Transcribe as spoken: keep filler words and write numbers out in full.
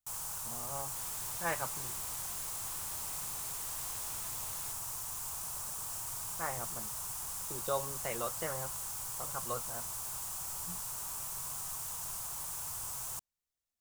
อ๋อใช่ครับพี่ใช่ครับมันจู่โจมใส่รถใช่ไหมครับตอนขับรถนะครับ